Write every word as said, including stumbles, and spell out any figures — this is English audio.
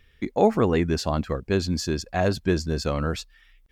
We overlay this onto our businesses as business owners.